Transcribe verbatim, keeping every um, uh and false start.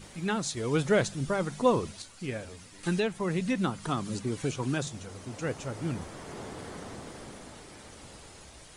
Ignacio was dressed in private clothes, he added, and therefore he did not come as the official messenger of Utrecht Tribunal.